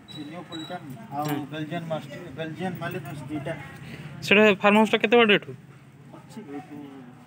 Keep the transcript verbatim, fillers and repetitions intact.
नियोपोलिटन आ Belgian mastiff Belgian मालिनोस दीटा सेटा farm house केते बड एठू अछि